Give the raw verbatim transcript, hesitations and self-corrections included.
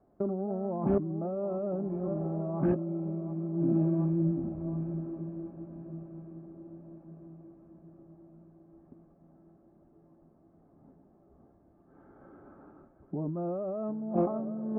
وما محمد